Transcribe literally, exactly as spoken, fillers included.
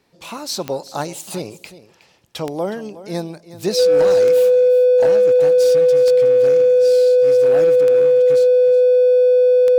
possible, I think, to learn in this life all that that sentence conveys. He's the light of the world.